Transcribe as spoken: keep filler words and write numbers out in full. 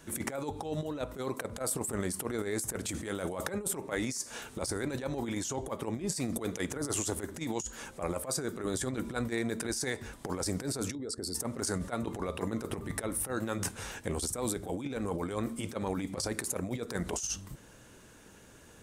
Calificado como la peor catástrofe en la historia de este archipiélago. Acá en nuestro país, la Sedena ya movilizó cuatro mil cincuenta y tres de sus efectivos para la fase de prevención del plan D N tres C por las intensas lluvias que se están presentando por la tormenta tropical Fernand en los estados de Coahuila, Nuevo León y Tamaulipas. Hay que estar muy atentos.